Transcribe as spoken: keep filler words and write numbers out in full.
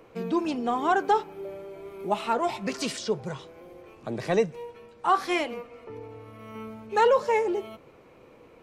هدومي النهارده وهروح بيتي في شبرا. عند خالد؟ اه خالد. ماله خالد؟